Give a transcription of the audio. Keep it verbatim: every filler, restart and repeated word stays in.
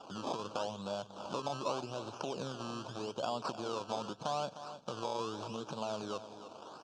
Be sure to follow him there. Roadmonster already has a full interview with Alan Segura of Long DuPont, as well as Nathan Landier.